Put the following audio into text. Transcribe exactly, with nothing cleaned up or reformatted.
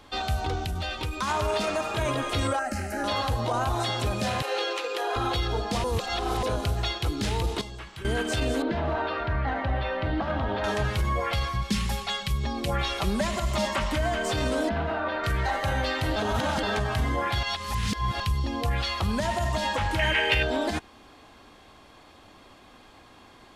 I wanna thank you right now for what you've done. For what you've done. I'm never gonna forget you. I'm never gonna forget you. I'm never gonna forget you.